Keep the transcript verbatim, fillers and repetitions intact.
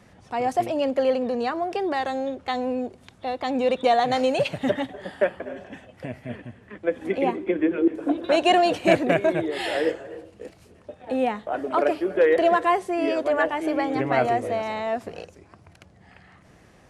Pak Yosef ingin keliling dunia mungkin bareng Kang eh, Kang Jurik jalanan ini? Mikir-mikir dulu. Mikir-mikir. Iya. Oke. Okay. Ya. Terima kasih, iya, terima kasih banyak terima Pak Yosef.